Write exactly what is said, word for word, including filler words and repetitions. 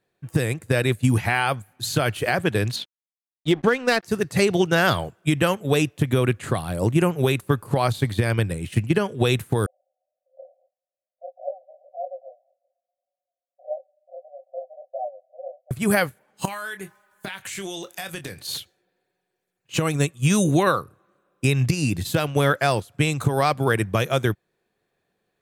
think that if you have such evidence, you bring that to the table now. You don't wait to go to trial. You don't wait for cross-examination. You don't wait for if you have hard factual evidence showing that you were indeed somewhere else being corroborated by other